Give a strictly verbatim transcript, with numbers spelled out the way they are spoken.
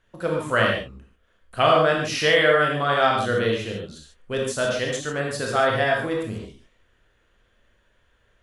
Welcome, friend. Come and share in my observations with such instruments as I have with me.